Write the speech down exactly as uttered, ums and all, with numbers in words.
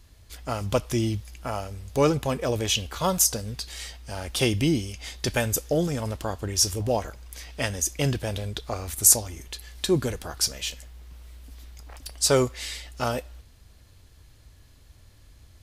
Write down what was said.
Um, but the um, boiling point elevation constant, uh, K B, depends only on the properties of the water and is independent of the solute, to a good approximation. So uh,